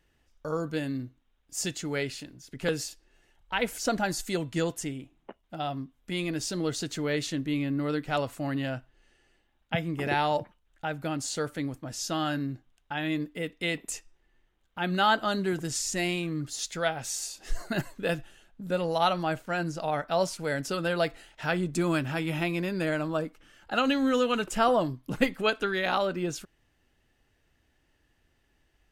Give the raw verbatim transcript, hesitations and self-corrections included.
urban situations, because I sometimes feel guilty um, being in a similar situation, being in Northern California. I can get out. I've gone surfing with my son. I mean, it, it, I'm not under the same stress that, that a lot of my friends are elsewhere. And so they're like, how you doing? How you hanging in there? And I'm like, I don't even really want to tell them like what the reality is.